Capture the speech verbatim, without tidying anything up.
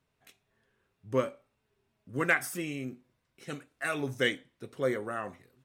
but we're not seeing him elevate the play around him.